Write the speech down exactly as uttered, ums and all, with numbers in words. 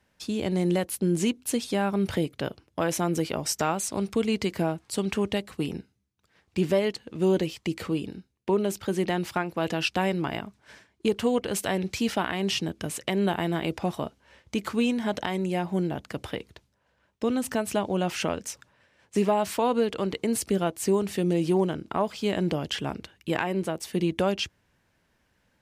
die in den letzten siebzig Jahren prägte, äußern sich auch Stars und Politiker zum Tod der Queen. Die Welt würdigt die Queen. Bundespräsident Frank-Walter Steinmeier. Ihr Tod ist ein tiefer Einschnitt, das Ende einer Epoche. Die Queen hat ein Jahrhundert geprägt. Bundeskanzler Olaf Scholz. Sie war Vorbild und Inspiration für Millionen, auch hier in Deutschland. Ihr Einsatz für die Deutsch